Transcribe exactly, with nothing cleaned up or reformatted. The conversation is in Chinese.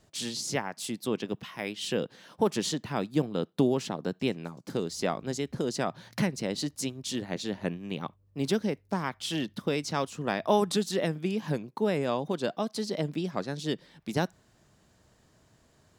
之下去做这个拍摄，或者是他有用了多少的电脑特效，那些特效看起来是精致还是很鸟，你就可以大致推敲出来，哦，这支 M V 很贵哦，或者哦，这支 M V 好像是比较